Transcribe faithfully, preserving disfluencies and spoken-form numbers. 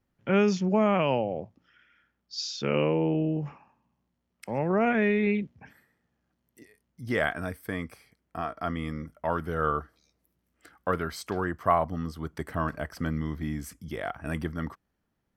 as well. So, all right. Yeah, and I think, uh, I mean, are there are there story problems with the current X-Men movies? Yeah, and I give them